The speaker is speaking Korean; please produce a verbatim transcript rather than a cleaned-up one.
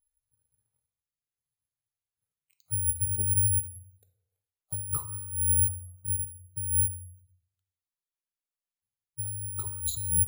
아니 그리고 음, 아, 난 그거 기억난다. 음, 음. 나는 그거였어.